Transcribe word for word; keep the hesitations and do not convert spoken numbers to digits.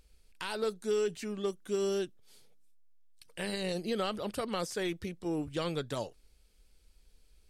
I look good, you look good. And, you know, I'm, I'm talking about, say, people, young adult.